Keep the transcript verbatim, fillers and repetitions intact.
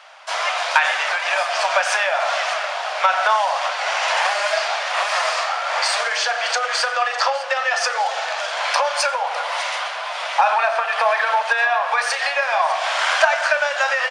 Allez, les deux leaders qui sont passés euh, maintenant sous le chapiteau. Nous sommes dans les trente dernières secondes. trente secondes avant la fin du temps réglementaire. Voici le leader, Ty Tremaine, l'Américain.